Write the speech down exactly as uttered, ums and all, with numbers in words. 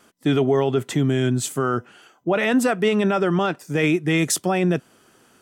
through the world of Two Moons for what ends up being another month. They they explain that